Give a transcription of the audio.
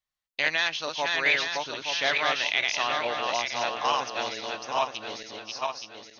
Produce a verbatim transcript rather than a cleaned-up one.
International corporations, so Chevron and Exxon Mobil also have office buildings and talking buildings.